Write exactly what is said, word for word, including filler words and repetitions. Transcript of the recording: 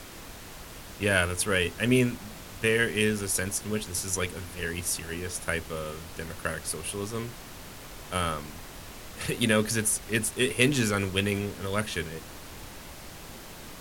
Yeah, that's right. I mean, there is a sense in which this is like a very serious type of democratic socialism. Um, you know, because it's it's it hinges on winning an election. It,